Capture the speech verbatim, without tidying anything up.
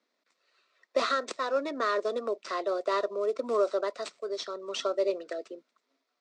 به همسران مردان مبتلا در مورد مراقبت از خودشان مشاوره می‌دادیم.